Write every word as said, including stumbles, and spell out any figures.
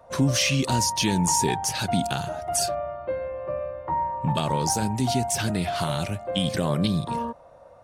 پوشی از جنس طبیعت، برازنده تن هر ایرانی.